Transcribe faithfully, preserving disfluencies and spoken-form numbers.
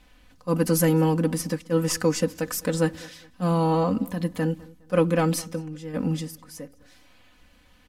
Koho by to zajímalo, kdo by si to chtěl vyzkoušet, tak skrze uh, tady ten program si to může, může zkusit.